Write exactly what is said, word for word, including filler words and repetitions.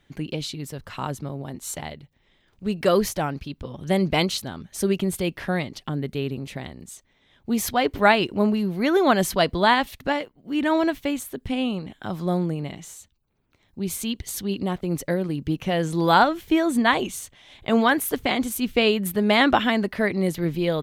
The issues of Cosmo once said, "We ghost on people, then bench them so we can stay current on the dating trends. We swipe right when we really want to swipe left, but we don't want to face the pain of loneliness. We seep sweet nothings early because love feels nice. And once the fantasy fades, the man behind the curtain is revealed